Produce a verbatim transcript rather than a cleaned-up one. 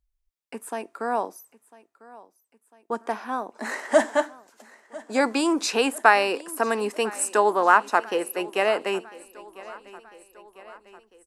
It's like girls. It's like girls. It's like what the hell? You're being chased by someone you think stole the laptop case. They get it. They